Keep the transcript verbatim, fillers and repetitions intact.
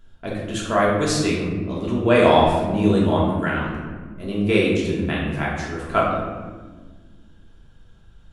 I could describe Wisting a little way off, kneeling on the ground, and engaged in the manufacture of cutlery.